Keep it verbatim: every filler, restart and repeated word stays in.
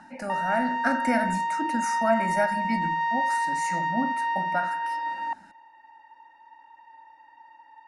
préfectorale interdit toutefois les arrivées de courses sur route au parc.